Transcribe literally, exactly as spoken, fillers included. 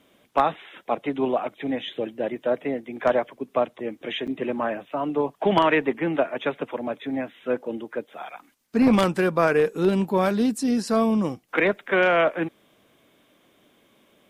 P A S, Partidul Acțiune și Solidaritate, din care a făcut parte președintele Maia Sandu, cum are de gând această formațiune să conducă țara? Prima întrebare, în coaliție sau nu? Cred că în